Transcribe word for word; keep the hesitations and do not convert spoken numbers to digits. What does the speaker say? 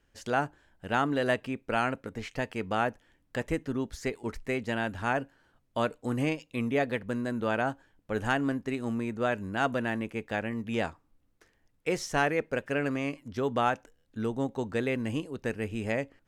फैसला रामलला की प्राण प्रतिष्ठा के बाद कथित रूप से उठते जनाधार और उन्हें इंडिया गठबंधन द्वारा प्रधानमंत्री उम्मीदवार न बनाने के कारण लिया। इस सारे प्रकरण में जो बात लोगों को गले नहीं उतर रही है